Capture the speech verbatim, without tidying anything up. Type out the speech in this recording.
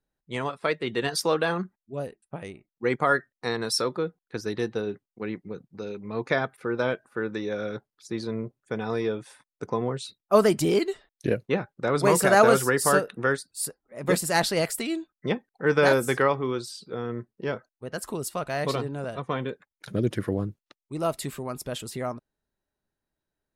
You know what fight they didn't slow down? What fight? Ray Park and Ahsoka, because they did the what, do you, what the mocap for that for the uh, season finale of the Clone Wars. Oh, they did? Yeah, yeah, that was Wait, mocap. So that, that was, was Ray Park so, versus so, versus yeah. Ashley Eckstein. Yeah, or the that's... the girl who was um yeah. Wait, that's cool as fuck. I actually didn't know that. I'll find it. Another two for one. We love two for one specials here on.